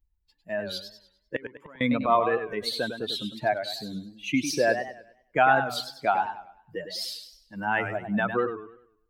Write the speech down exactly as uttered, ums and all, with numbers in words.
As they were praying about it, they sent us some texts, and she said, God's got this. And I had never